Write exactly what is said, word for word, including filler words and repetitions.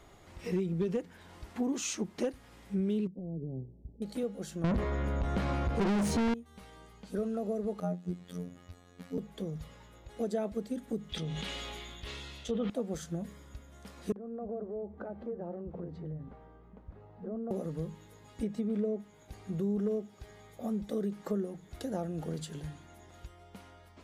ঋগ্বেদের পুরুষ সূক্তের মিল পাওয়া যায়। তৃতীয় প্রশ্ন, ঋষি হিরণ্যগর্ভ কার পুত্র? উত্তর, প্রজাপতির পুত্র। চতুর্থ প্রশ্ন, হিরণ্যগর্ভ কাকে ধারণ করেছিলেন? হিরণ্যগর্ভ পৃথিবীলোক, দুলোক, অন্তরিক্ষ লোককে ধারণ করেছিলেন।